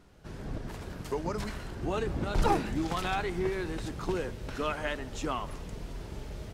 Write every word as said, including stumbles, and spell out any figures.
But what if we... What if nothing? You want out of here? There's a cliff. Go ahead and jump.